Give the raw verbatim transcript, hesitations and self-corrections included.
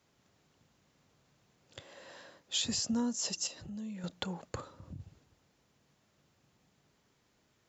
шестнадцать на ютуб